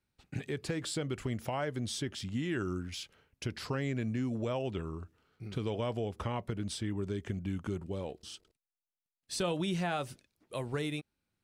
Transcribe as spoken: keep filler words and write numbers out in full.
it takes them between five and six years to train a new welder mm. to the level of competency where they can do good welds. So we have a rating